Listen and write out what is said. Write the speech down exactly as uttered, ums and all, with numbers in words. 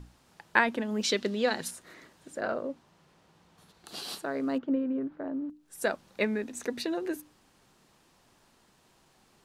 I can only ship in the U S. So, sorry my Canadian friends. So, in the description of this